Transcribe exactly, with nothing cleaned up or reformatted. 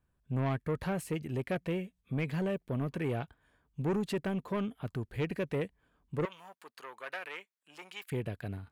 ᱱᱚᱣᱟ ᱴᱚᱴᱷᱟ ᱥᱮᱪ ᱞᱮᱠᱟᱛᱮ ᱢᱮᱜᱷᱟᱞᱚᱭ ᱯᱚᱱᱚᱛ ᱨᱮᱭᱟᱜ ᱵᱩᱨᱩ ᱪᱮᱛᱟᱱ ᱠᱷᱚᱱ ᱟᱹᱛᱩ ᱯᱷᱮᱰ ᱠᱟᱛᱮ ᱵᱨᱚᱦᱢᱚᱯᱩᱛᱨᱚ ᱜᱟᱰᱟ ᱨᱮ ᱞᱤᱸᱜᱤ ᱯᱷᱮᱰ ᱟᱠᱟᱱᱟ ᱾